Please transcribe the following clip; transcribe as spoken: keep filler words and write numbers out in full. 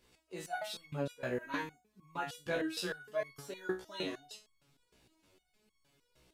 is actually much better, and I'm much better served by a clear plant